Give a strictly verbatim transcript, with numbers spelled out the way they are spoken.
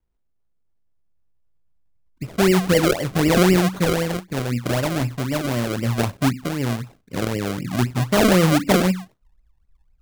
Sí, sería, sería bien chévere que entraran así como desbajito de, de, disfrazados de militares